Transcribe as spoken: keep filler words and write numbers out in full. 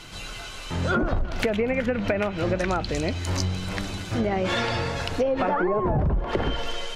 Que tiene que ser penoso que te maten, ¿eh? Ya, ya. Partidazo.